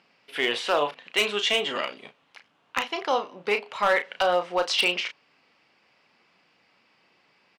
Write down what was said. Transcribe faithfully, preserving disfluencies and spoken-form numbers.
for yourself, things will change around you. I think a big part of what's changed